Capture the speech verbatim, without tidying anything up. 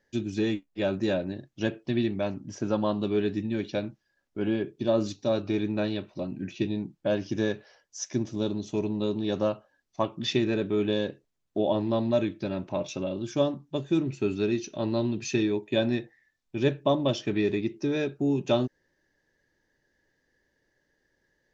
düzeye geldi yani. Rap ne bileyim ben lise zamanında böyle dinliyorken böyle birazcık daha derinden yapılan, ülkenin belki de sıkıntılarını, sorunlarını ya da farklı şeylere böyle o anlamlar yüklenen parçalardı. Şu an bakıyorum sözlere hiç anlamlı bir şey yok. Yani rap bambaşka bir yere gitti ve bu can